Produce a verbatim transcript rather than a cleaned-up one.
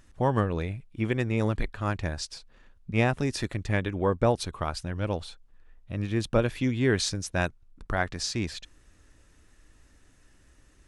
Formerly, even in the Olympic contests, the athletes who contended wore belts across their middles, and it is but a few years since that practice ceased.